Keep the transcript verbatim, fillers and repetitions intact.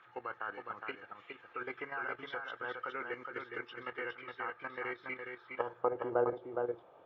को बता देता हूँ, ठीक है। तो लेकिन यार अभी सब्सक्राइब कर लो, लिंक डिस्क्रिप्शन में दे रखी है, साथ में मेरे मेरे टैग पर की वाले की वाले